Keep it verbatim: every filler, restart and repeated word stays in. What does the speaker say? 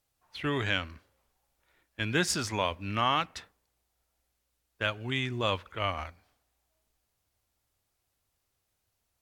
through him. And this is love, not that we love God,